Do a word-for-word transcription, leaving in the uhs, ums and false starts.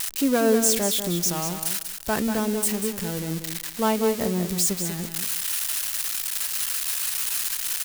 He rose, stretched himself, buttoned on his heavy coat, and lighted another cigarette.